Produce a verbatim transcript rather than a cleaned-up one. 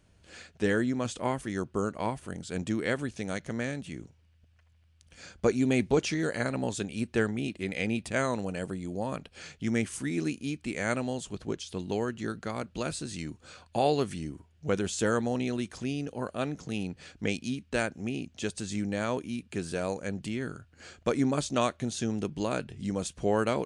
There you must offer your burnt offerings and do everything I command you. But you may butcher your animals and eat their meat in any town whenever you want. You may freely eat the animals with which the Lord your God blesses you. All of you, whether ceremonially clean or unclean, may eat that meat, just as you now eat gazelle and deer. But you must not consume the blood. You must pour it out